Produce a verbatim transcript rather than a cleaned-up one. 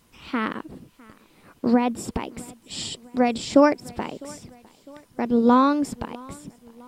have red spikes, sh- red short spikes, red long spikes,